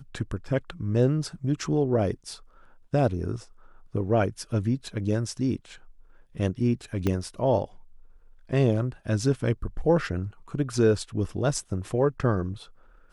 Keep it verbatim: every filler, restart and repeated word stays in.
to protect men's mutual rights, that is, the rights of each against each, and each against all, and as if a proportion could exist with less than four terms,